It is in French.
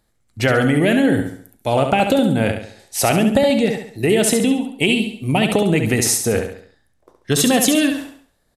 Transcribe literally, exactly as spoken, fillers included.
Jeremy Renner, Paula Patton, Simon Pegg, Léa Seydoux et Michael Nyqvist. Je suis Mathieu.